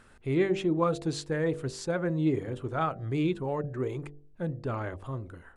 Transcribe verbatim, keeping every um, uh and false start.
Here she was to stay for seven years without meat or drink and die of hunger.